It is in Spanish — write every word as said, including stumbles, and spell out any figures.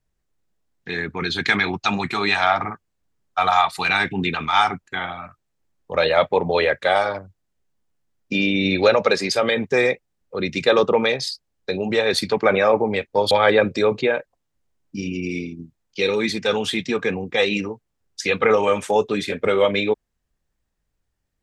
Eh, por eso es que me gusta mucho viajar a las afueras de Cundinamarca, por allá por Boyacá. Y bueno, precisamente ahorita el otro mes tengo un viajecito planeado con mi esposo allá a Antioquia y quiero visitar un sitio que nunca he ido. Siempre lo veo en fotos y siempre veo amigos